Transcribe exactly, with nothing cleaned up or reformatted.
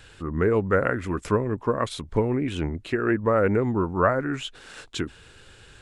The mail bags were thrown across the ponies and carried by a number of riders to